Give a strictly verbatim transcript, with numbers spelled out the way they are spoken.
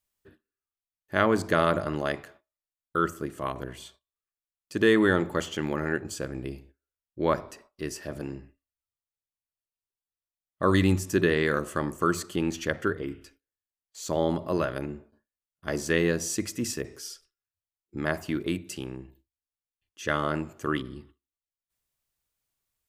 How is God unlike earthly fathers? Today we are on question one hundred seventy. What is heaven? Our readings today are from First Kings chapter eight, Psalm eleven, Isaiah sixty-six, Matthew eighteen, John three,